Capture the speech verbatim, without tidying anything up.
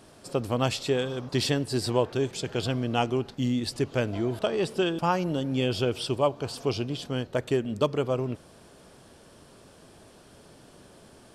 sto dwanaście tysięcy złotych przekażemy nagród i stypendiów. To jest fajnie, że w Suwałkach stworzyliśmy takie dobre warunki.